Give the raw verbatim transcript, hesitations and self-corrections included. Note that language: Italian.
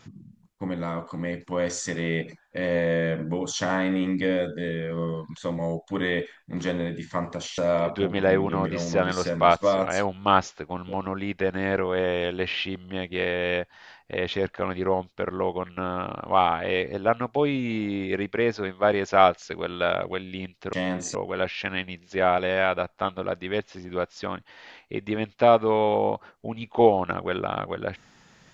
come, la- come può essere eh, boh, Shining, eh, o, insomma, oppure un genere di Sì, fantascienza pu- come duemilauno duemilauno Odissea nello Odissea nello spazio, è spazio. un must con Monolite nero e le scimmie che eh, cercano di romperlo con... eh, va, e, e l'hanno poi ripreso in varie salse quel- quell'intro, Scienze. quella scena iniziale, eh, adattandola a diverse situazioni. È diventato un'icona quella, quella